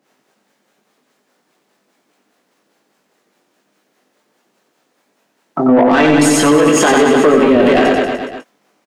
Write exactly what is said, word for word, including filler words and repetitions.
Oh, I'm so excited for the event.